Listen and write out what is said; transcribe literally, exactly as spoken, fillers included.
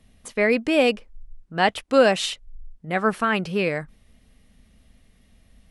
It's very big, much bush. Never find here.